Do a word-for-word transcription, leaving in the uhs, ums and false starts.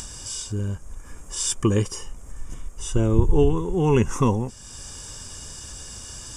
it's uh, split. So all, all in all,